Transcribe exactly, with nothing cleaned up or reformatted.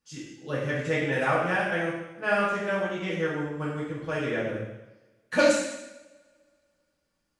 "Gee, like, have you taken it out yet?" I go, "No, I'll take it out when you get here when when we can play together." 'Cause